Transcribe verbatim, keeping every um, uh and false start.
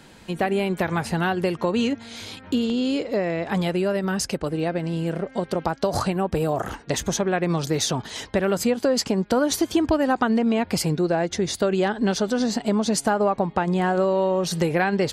Sanitaria Internacional del COVID y eh, añadió además que podría venir otro patógeno peor. Después hablaremos de eso. Pero lo cierto es que en todo este tiempo de la pandemia, que sin duda ha hecho historia, nosotros hemos estado acompañados de grandes